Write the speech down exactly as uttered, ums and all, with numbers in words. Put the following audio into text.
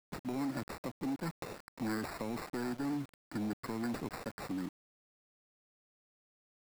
born at Stockenbach, near Salzwedel, in the province of Saxony.